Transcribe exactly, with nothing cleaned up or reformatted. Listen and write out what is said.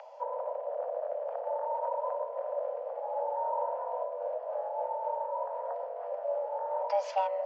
Deuxième.